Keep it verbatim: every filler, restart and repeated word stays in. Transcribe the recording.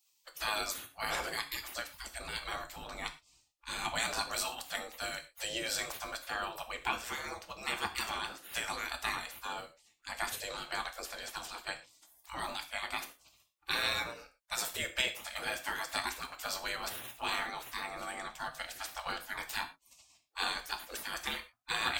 compares wielding it, it's like a fucking nightmare of holding it. Uh, we ended up resolving that the using the material that we both found would never ever see the light of day, so I guess you might be able to consider yourself lucky. Or unlucky, I guess. Um, there's a few beats that you heard through us that it's not because we were swearing or saying anything inappropriate, it's just that we were trying to tap. Uh, tap the security. Uh, if